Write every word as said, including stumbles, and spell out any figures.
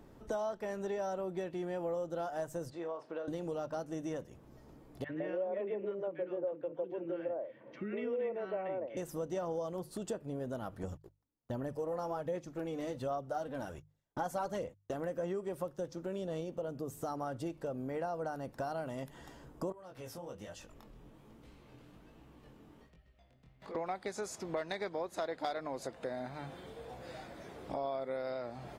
કેન્દ્રીય આરોગ્ય ટીમે વડોદરા એસએસજી હોસ્પિટલની મુલાકાત લીધી હતી. કેસ વધ્યા હોવાનું સૂચક નિવેદન આપ્યું હતું. તેમણે કોરોના માટે ચૂંટણીને જવાબદાર ગણાવી. આ સાથે તેમણે કહ્યું કે ફક્ત ચૂંટણી નહીં પરંતુ સામાજિક મેળાવડાને કારણે कोरोना केसों વધ્યા છે. कोरोना केसेस बढ़ने के बहुत सारे कारण हो सकते हैं और